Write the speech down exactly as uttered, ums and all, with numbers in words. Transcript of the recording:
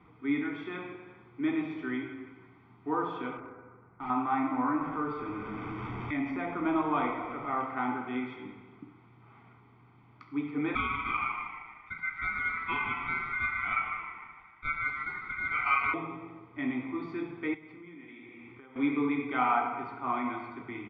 leadership, ministry, worship, online or in person, and sacramental life of our congregation. We commit an inclusive faith community that we believe God is calling us to be.